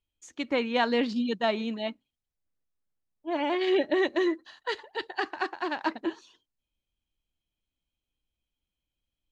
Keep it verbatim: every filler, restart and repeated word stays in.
Diz que teria alergia daí, né. É.